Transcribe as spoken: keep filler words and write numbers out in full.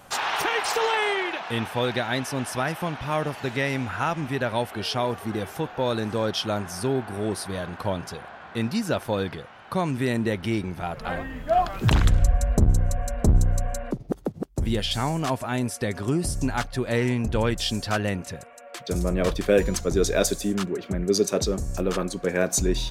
takes the lead. In Folge eins und zwei von Part of the Game haben wir darauf geschaut, wie der Football in Deutschland so groß werden konnte. In dieser Folge kommen wir in der Gegenwart an. Wir schauen auf eins der größten aktuellen deutschen Talente. Dann waren ja auch die Falcons quasi das erste Team, wo ich meinen Visit hatte. Alle waren super herzlich.